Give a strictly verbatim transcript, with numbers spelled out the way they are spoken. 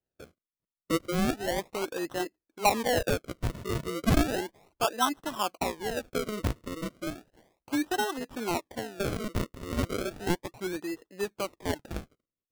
law estate agent, lumber is a seasoned veteran, but wants to have a real estate business. Consider reaching out to Lou for opportunities you just